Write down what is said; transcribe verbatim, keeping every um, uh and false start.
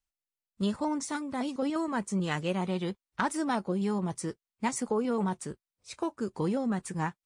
日本三大五葉松に挙げられる、東五葉松、那須五葉松、四国五葉松が